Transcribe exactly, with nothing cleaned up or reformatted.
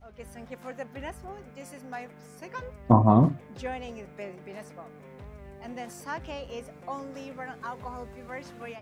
Okay, thank you for the Benespo. This is my second uh-huh. joining is Benespo. And then sake is only an alcohol beverage where